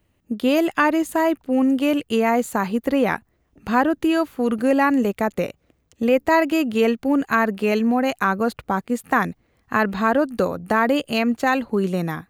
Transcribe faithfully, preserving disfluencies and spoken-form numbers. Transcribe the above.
ᱜᱮᱞᱟᱨᱮᱥᱟᱭ ᱯᱩᱱᱜᱮᱞ ᱮᱭᱟᱭ ᱥᱟᱹᱦᱤᱛ ᱨᱮᱭᱟᱜ ᱵᱷᱟᱨᱚᱛᱤᱭᱚ ᱯᱷᱩᱨᱜᱟᱹᱞᱟᱱ ᱞᱮᱠᱟᱛᱮ ᱞᱮᱛᱟᱲᱜᱮ ᱜᱮᱞᱯᱩᱱ ᱟᱨ ᱜᱮᱞᱢᱚᱲᱮ ᱟᱜᱚᱥᱴ ᱯᱟᱠᱤᱥᱛᱷᱟᱱ ᱟᱨ ᱵᱷᱟᱨᱚᱛ ᱫᱚ ᱫᱟᱲᱮ ᱮᱢ ᱪᱟᱞ ᱦᱩᱭ ᱞᱮᱱᱟ ᱾